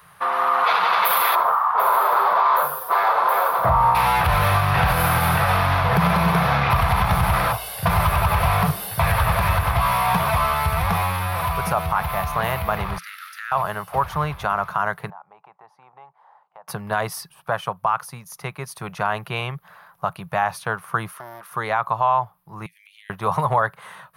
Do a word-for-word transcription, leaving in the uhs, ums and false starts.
What's up, Podcast Land? My name is Daniel Tao, and unfortunately, John O'Connor could not make it this evening. He had some nice special box seats tickets to a Giant game. Lucky bastard, free food, free alcohol, leaving me here to do all the work.